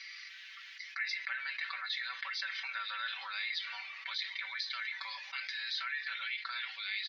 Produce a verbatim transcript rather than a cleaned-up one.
Principalmente conocido por ser fundador del judaísmo positivo histórico, antecesor ideológico del judaísmo.